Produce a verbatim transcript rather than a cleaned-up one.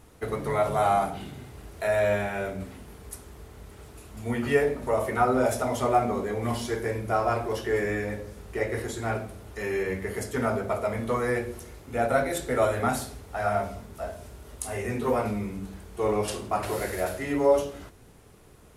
controlarla eh, muy bien, pero al final estamos hablando de unos setenta barcos que, que hay que gestionar, eh, que gestiona el departamento de, de atraques, pero además eh, ahí dentro van todos los barcos recreativos.